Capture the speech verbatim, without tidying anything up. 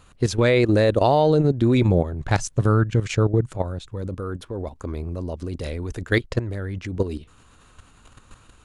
His way led all in the dewy morn past the verge of Sherwood Forest, where the birds were welcoming the lovely day with a great and merry jubilee.